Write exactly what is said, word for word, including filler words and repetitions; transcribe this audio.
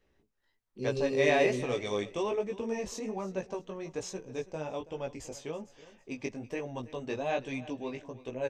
¿Cachai? Es a eso lo que voy. Todo lo que tú me decís, Wanda, de esta automatización, de esta automatización y que te entrega un montón de datos y tú podés controlar